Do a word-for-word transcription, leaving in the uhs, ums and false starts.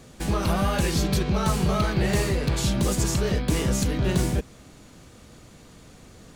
My heart and she took my money. She must have slipped me a sleeping.